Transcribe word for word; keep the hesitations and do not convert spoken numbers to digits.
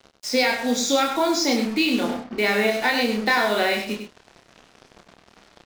se acusó a Consentino de haber alentado la destitución